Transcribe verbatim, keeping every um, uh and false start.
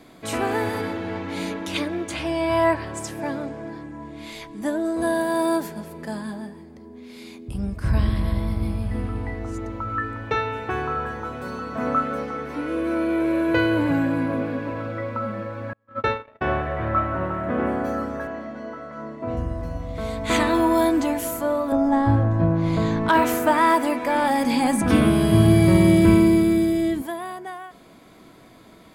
Can tear us from the love of God in Christ. Mm. How wonderful a love our Father God has given.